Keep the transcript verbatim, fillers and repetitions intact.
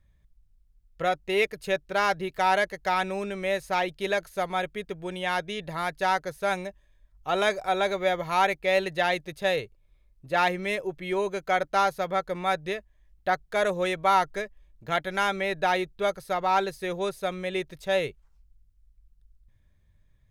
प्रत्येक क्षेत्राधिकारक कानूनमे साइकिलक समर्पित बुनियादी ढाँचाक सङ्ग अलग अलग व्यवहार कयल जाइत छै, जाहिमे उपयोगकर्तासभक मध्य टक्कर होयबाक घटनामे दायित्वक सवाल सेहो सम्मिलित छै।